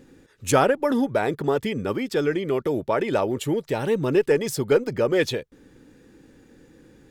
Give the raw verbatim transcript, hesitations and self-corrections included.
જ્યારે પણ હું બેંકમાંથી નવી ચલણી નોટો ઉપાડી લાવું છું, ત્યારે મને તેની સુગંધ ગમે છે.